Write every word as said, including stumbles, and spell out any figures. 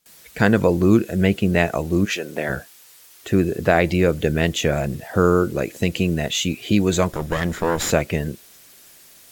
kind of allude making that allusion there to the, the idea of dementia and her like thinking that she he was Uncle Ben for a second.